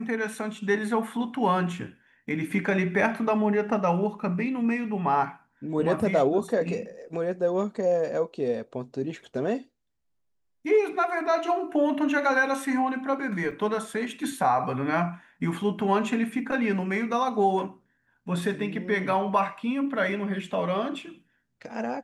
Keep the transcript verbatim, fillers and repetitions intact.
interessante deles é o flutuante. Ele fica ali perto da Mureta da Urca, bem no meio do mar. Uma Mureta da vista Urca, assim. que- Mureta da Urca é, é o quê? É ponto turístico também? E, na verdade, é um ponto onde a galera se reúne para beber, toda sexta e sábado, né? E o flutuante ele fica ali no meio da lagoa. Você tem que pegar Hum, um barquinho para ir no restaurante. caraca.